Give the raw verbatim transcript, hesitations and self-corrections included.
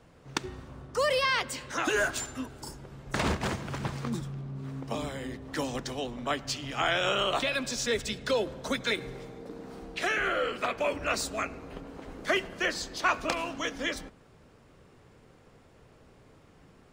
Guriad! By God Almighty, I'll... Get them to safety. Go, quickly. Kill the boneless one. Paint this chapel with his...